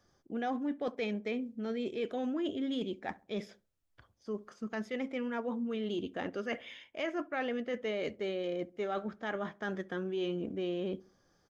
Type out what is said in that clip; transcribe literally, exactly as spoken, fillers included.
Una voz muy potente, no di- eh, como muy lírica, eso. Sus, sus canciones tienen una voz muy lírica, entonces eso probablemente te, te, te va a gustar bastante también de,